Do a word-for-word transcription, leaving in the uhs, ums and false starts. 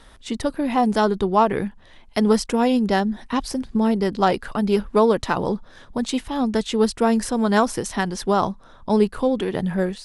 She took her hands out of the water, and was drying them absent-minded like on the roller towel, when she found that she was drying someone else's hand as well, only colder than hers.